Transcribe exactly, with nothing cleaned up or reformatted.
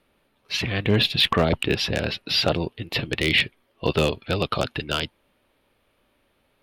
Sanders described this as "subtle intimidation", although Vellacott denied.